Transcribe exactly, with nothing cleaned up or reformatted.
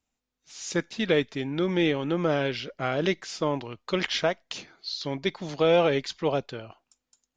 Cette île a été nommée en hommage à Alexandre Koltchak, son découvreur et explorateur.